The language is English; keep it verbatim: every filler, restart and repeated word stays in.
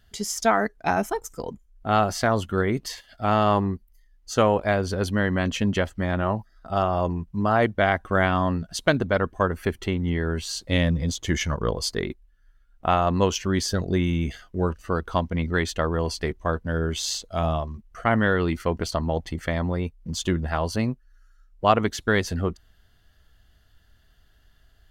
to start uh, FlexGold. Uh, sounds great. Um, so as as Mary mentioned, Jeff Mano. Um, my background, I spent the better part of fifteen years in institutional real estate. Uh, most recently worked for a company, Greystar Real Estate Partners, um, primarily focused on multifamily and student housing. A lot of experience in hotel.